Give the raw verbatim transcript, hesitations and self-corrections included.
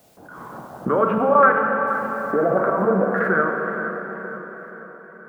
בעוד שבועיים, יהיה לך כמובן בקסר.